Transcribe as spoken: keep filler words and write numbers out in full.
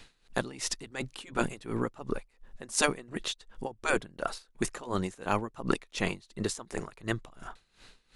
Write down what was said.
At least it made Cuba into a republic, and so enriched or burdened us with colonies that our republic changed into something like an empire.